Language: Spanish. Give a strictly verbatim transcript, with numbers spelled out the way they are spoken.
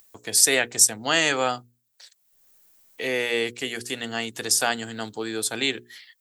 lo que sea que se mueva, eh, que ellos tienen ahí tres años y no han podido salir.